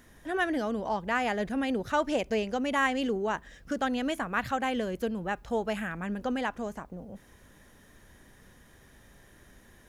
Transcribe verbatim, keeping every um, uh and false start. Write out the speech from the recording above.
ทำไมมันถึงเอาหนูออกได้อะแล้วทำไมหนูเข้าเพจตัวเองก็ไม่ได้ไม่รู้อะคือตอนนี้ไม่สามารถเข้าได้เลยจนหนูแบบโทรไปหามันมันก็ไม่รับโทรศัพท์หนู